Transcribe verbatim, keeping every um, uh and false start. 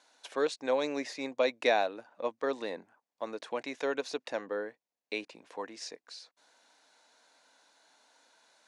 First knowingly seen by Gall of Berlin on the twenty-third of September, eighteen forty-six.